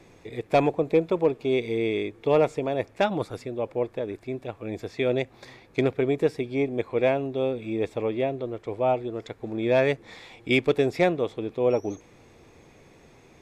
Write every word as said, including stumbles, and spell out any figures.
Estamos contentos porque eh, toda la semana estamos haciendo aportes a distintas organizaciones que nos permiten seguir mejorando y desarrollando nuestros barrios, nuestras comunidades y potenciando sobre todo la cultura.